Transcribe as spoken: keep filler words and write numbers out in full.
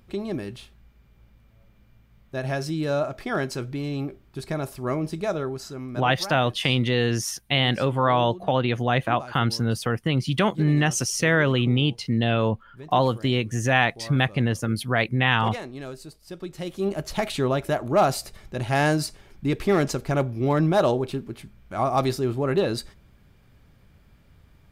image that has the uh, appearance of being just kind of thrown together with some lifestyle brackets. changes and it's overall quality of life outcomes and those sort of things. You don't necessarily need to know all of the exact mechanisms right now. But again, you know, it's just simply taking a texture like that rust that has the appearance of kind of worn metal, which, which obviously is what it is,